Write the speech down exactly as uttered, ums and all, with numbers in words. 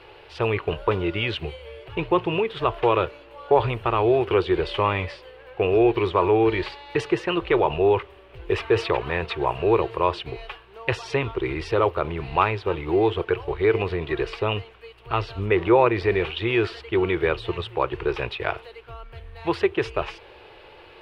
São em companheirismo, enquanto muitos lá fora correm para outras direções, com outros valores, esquecendo que o amor, especialmente o amor ao próximo, é sempre e será o caminho mais valioso a percorrermos em direção às melhores energias que o universo nos pode presentear. Você que está